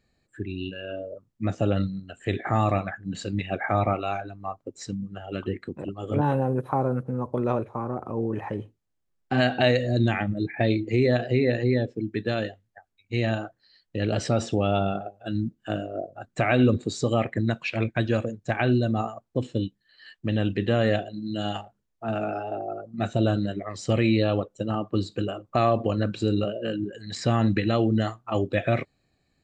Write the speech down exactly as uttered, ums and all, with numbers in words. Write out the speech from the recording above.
في ال- مثلا في الحارة، نحن نسميها الحارة، لا أعلم ماذا تسمونها لديكم في المغرب. لا، لا، الحارة نحن نقول له الحارة أو الحي. آه آه نعم، الحي. هي هي هي في البداية يعني هي هي الأساس. والتعلم في الصغر كالنقش على الحجر. إن تعلم الطفل من البداية أن آه، مثلا العنصرية والتنابز بالألقاب ونبذ ال- الإنسان بلونه أو بعرقه